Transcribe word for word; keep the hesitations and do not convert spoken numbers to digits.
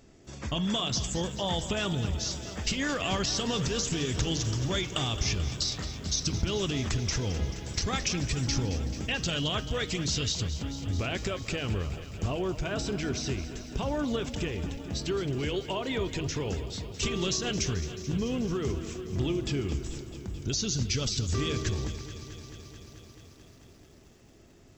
A must for all families. Here are some of this vehicle's great options: stability control, traction control, anti-lock braking system, backup camera, power passenger seat, power liftgate, steering wheel audio controls, keyless entry, moonroof, Bluetooth. This isn't just a vehicle,